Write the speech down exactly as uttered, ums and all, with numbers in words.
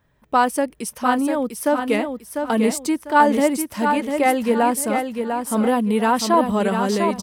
पासक स्थानीय उत्सवकेँ अनिश्चित काल धरि स्थगित कयल गेलासँ हमरा निराशा भऽ रहल अछि।